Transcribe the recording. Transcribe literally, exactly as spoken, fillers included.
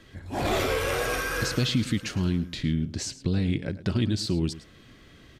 Especially if you're trying to display a dinosaur's